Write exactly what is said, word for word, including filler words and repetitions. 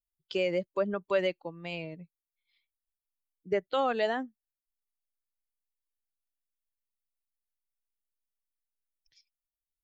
que después no puede comer. De todo le dan.